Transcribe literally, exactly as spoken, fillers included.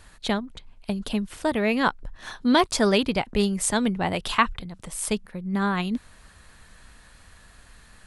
jumped, and came fluttering up, much elated at being summoned by the captain of the Sacred Nine.